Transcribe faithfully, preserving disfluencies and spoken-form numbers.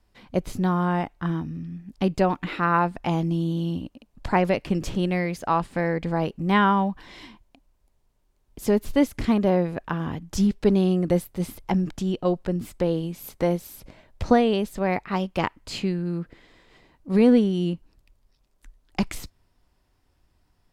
It's not, um, I don't have any private containers offered right now. So it's this kind of uh, deepening, this this empty open space, this place where I get to really explore